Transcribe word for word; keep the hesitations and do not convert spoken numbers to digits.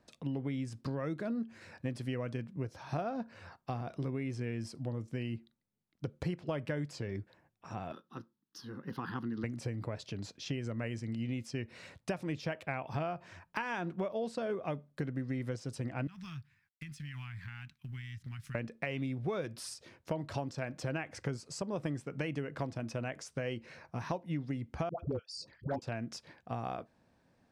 Louise Brogan, an interview I did with her. Uh, Louise is one of the the people I go to uh, if I have any LinkedIn questions. She is amazing. You need to definitely check out her. And we're also uh, going to be revisiting another interview I had with my friend Amy Woods from Content ten X, because some of the things that they do at Content ten X, they uh, help you repurpose content uh,